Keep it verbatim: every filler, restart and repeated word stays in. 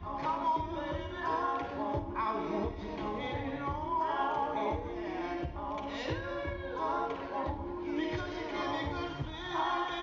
Come on, baby. I want, I want to get it on.